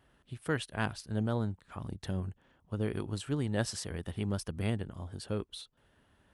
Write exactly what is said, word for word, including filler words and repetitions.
He first asked in a melancholy tone whether it was really necessary that he must abandon all his hopes.